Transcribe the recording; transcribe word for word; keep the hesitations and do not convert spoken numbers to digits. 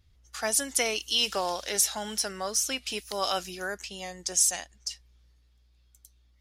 Present-day Eagle is home to mostly people of European descent.